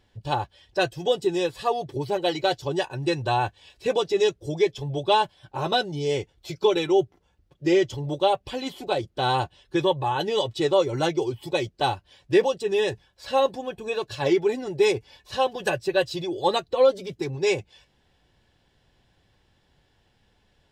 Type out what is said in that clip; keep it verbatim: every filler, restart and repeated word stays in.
자, 두 번째는 사후 보상 관리가 전혀 안 된다. 세 번째는 고객 정보가 암암리에 뒷거래로 내 정보가 팔릴 수가 있다. 그래서 많은 업체에서 연락이 올 수가 있다. 네 번째는 사은품을 통해서 가입을 했는데 사은품 자체가 질이 워낙 떨어지기 때문에